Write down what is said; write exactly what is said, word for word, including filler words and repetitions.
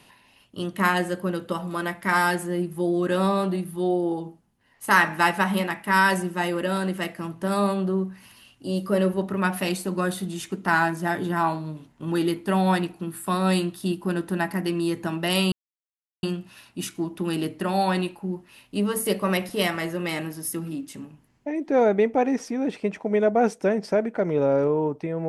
Em casa, quando eu tô arrumando a casa e vou orando e vou, sabe, vai varrendo a casa e vai orando e vai cantando. E quando eu vou pra uma festa, eu gosto de escutar já, já um, um eletrônico, um funk. Quando eu tô na academia também, escuto um eletrônico. E você, como é que é mais ou menos o seu ritmo? É, então, é bem parecido, acho que a gente combina bastante, sabe, Camila? Eu tenho